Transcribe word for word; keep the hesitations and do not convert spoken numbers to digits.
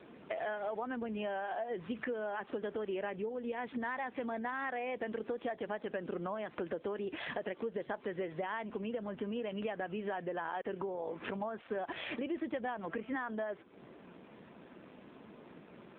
Oameni buni, zic ascultătorii, radioul Iași n-are asemănare pentru tot ceea ce face pentru noi, ascultătorii trecuți de șaptezeci de ani. Cu mii de mulțumire, Emilia Daviza de la Târgu Frumos, Liviu Sucebeanu, Cristina